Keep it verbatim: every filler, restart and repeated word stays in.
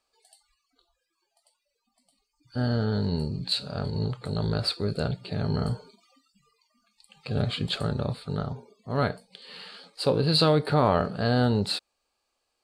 And I'm not gonna mess with that camera. I can actually turn it off for now. Alright, so this is our car, and